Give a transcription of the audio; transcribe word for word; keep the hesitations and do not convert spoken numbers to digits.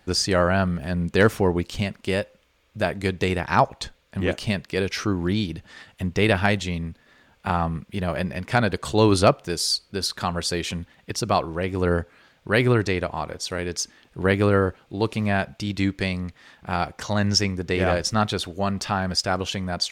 the C R M, and therefore we can't get that good data out, and yeah. we can't get a true read. And data hygiene, um, you know, and, and kind of to close up this this conversation, it's about regular regular data audits, right? It's regular looking at deduping, uh, cleansing the data. Yeah. It's not just one time establishing that